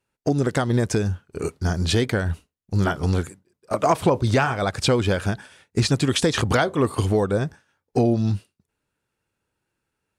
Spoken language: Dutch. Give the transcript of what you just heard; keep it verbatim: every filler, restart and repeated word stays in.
onder de kabinetten, uh, nou, zeker onder, nou, onder de, de afgelopen jaren, laat ik het zo zeggen, is het natuurlijk steeds gebruikelijker geworden om